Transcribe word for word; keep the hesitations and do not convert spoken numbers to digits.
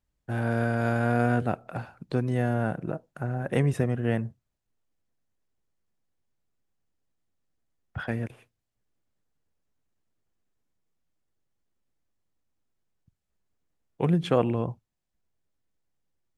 آه لا دنيا لا آه ايمي سمير غانم. تخيل. قول ان شاء الله.